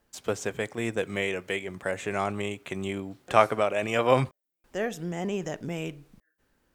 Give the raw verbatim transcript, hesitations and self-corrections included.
specifically that made a big impression on me. Can you talk about any of them? There's many that made